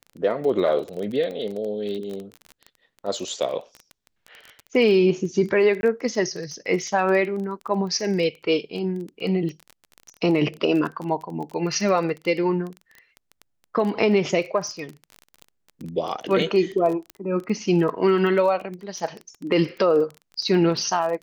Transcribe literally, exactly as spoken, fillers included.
de ambos lados, muy bien y muy asustado. Sí, sí, sí, pero yo creo que es eso, es, es saber uno cómo se mete en, en el, en el tema, cómo, cómo, cómo se va a meter uno como en esa ecuación, Vale, porque igual creo que si no, uno no lo va a reemplazar del todo, si uno sabe